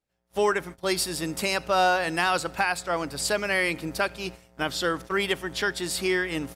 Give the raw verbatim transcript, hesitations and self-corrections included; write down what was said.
four different places in Tampa, and now as a pastor, I went to seminary in Kentucky, and I've served three different churches here in